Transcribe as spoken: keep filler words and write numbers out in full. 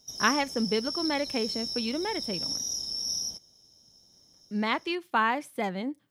I have some biblical medication for you to meditate on. Matthew five seven